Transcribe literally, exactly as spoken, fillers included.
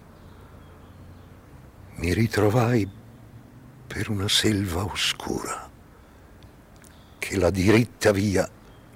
Mi ritrovai per una selva oscura che la diritta via